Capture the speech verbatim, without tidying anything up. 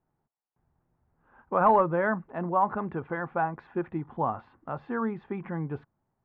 Well, hello there, and welcome to Fairfax fifty plus, a series featuring discussion